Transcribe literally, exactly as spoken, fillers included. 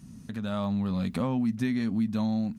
Check it out, and we're like, oh, we dig it, we don't.